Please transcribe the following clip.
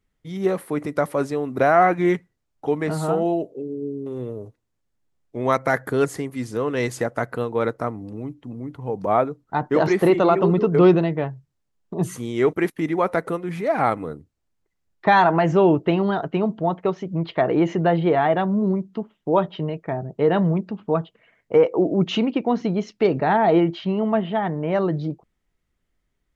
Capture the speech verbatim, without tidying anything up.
Ia, foi tentar fazer um drag, Aham. começou um, um atacante sem visão, né? Esse atacante agora tá muito, muito roubado. A- Eu As tretas lá preferi estão o muito do, eu, doidas, né, cara? sim, eu preferi o atacante do G A, mano. Cara, mas ô, tem uma, tem um ponto que é o seguinte, cara. Esse da G A era muito forte, né, cara? Era muito forte. É, o, o time que conseguisse pegar, ele tinha uma janela de